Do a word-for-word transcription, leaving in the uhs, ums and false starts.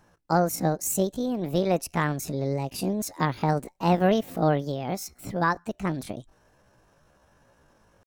Also, city and village council elections are held every four years throughout the country.